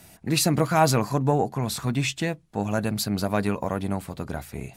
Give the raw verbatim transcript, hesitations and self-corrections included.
Když jsem procházel chodbou okolo schodiště, pohledem jsem zavadil o rodinnou fotografii.